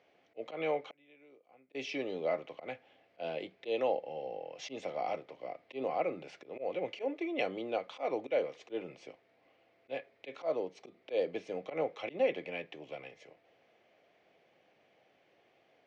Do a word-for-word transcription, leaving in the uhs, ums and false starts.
お金を借りれる安定収入があるとかね、一定の審査があるとかっていうのはあるんですけども、でも基本的にはみんなカードぐらいは作れるんですよ。ね、でカードを作って別にお金を借りないといけないってことじゃないんですよ。